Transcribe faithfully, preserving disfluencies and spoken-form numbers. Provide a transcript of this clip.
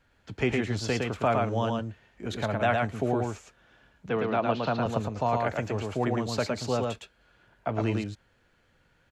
The Patriots and Saints were five and one. It was kind of back and forth. There was not much time left on the clock. I think there was forty-one seconds left. I believe